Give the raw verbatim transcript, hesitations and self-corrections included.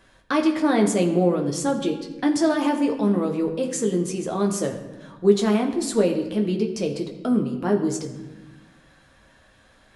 I decline saying more on the subject until I have the honor of Your Excellency's answer, which I am persuaded can be dictated only by wisdom.